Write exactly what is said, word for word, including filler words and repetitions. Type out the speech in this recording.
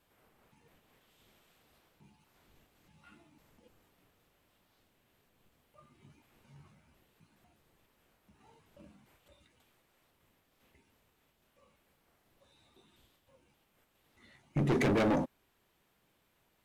Intercambiamo